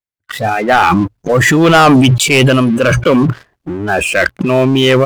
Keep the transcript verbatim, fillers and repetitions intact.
छायां पशूनां विच्छेदनं द्रष्टुं न शक्नोम्येव।